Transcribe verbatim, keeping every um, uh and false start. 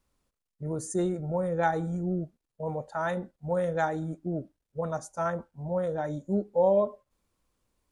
You will say, mwen rayi ou, one more time, mwen rayi ou, one last time, mwen rayi ou, or